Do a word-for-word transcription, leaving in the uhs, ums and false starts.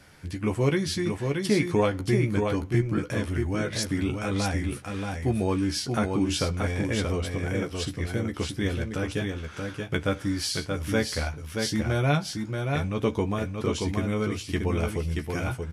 κυκλοφορήσει και η Khruangbin με το People Everywhere Still Alive, που μόλις ακούσαμε εδώ στον αέρα του City εφ εμ είκοσι τρία λεπτάκια μετά τις δέκα σήμερα, ενώ το κομμάτι το συγκεκριμένο δεν έχει και πολλά φωνητικά.